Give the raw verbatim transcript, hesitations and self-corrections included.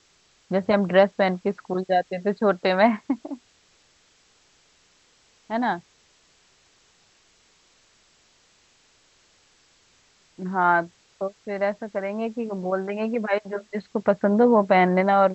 जैसे हम ड्रेस पहन के स्कूल जाते थे छोटे में। है ना। हाँ, तो फिर ऐसा करेंगे कि बोल देंगे कि भाई जो जिसको पसंद हो वो पहन लेना, और